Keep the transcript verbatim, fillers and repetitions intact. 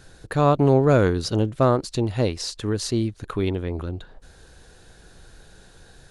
The cardinal rose and advanced in haste to receive the Queen of England.